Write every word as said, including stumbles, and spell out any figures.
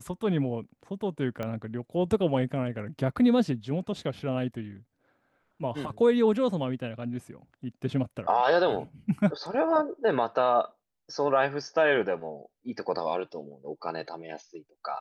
外にも、外というか、なんか旅行とかも行かないから、逆にマジで地元しか知らないという、まあ、うん。箱入りお嬢様みたいな感じですよ。言ってしまったら。ああ、いやでも、それはね、また、そのライフスタイルでもいいところがあると思うんで、お金貯めやすいとか。